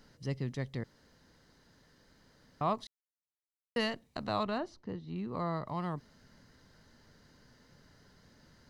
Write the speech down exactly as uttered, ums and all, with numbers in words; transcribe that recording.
Executive Director. Talk a bit about us because you are on our